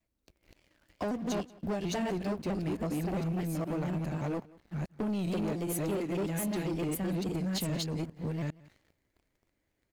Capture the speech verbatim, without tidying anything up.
Oggi guardare tutti a me come mamma immacolata, unire alle schiere degli angeli e dei santi del cielo,